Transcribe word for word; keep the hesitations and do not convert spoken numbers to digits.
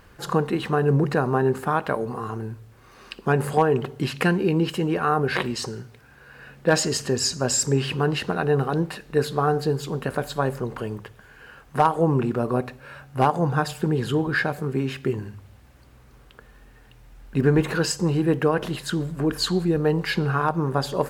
Jetzt konnte ich meine Mutter, meinen Vater umarmen. Mein Freund, ich kann ihn nicht in die Arme schließen. Das ist es, was mich manchmal an den Rand des Wahnsinns und der Verzweiflung bringt. Warum, lieber Gott, warum hast du mich so geschaffen, wie ich bin? Liebe Mitchristen, hier wird deutlich, zu, wozu wir Menschen haben, was oft